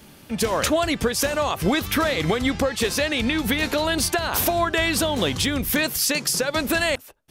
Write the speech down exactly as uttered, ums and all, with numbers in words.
twenty percent off with trade when you purchase any new vehicle in stock. Four days only, June fifth, sixth, seventh, and eighth.